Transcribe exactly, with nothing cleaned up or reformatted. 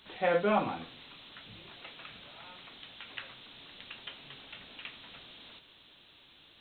Herbermann.